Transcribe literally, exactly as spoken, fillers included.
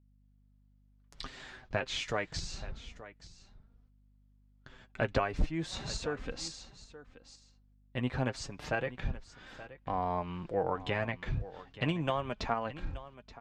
that strikes that strikes a diffuse a surface, diffuse surface, any kind of synthetic, any kind of synthetic um, or organic, or organic any non-metallic.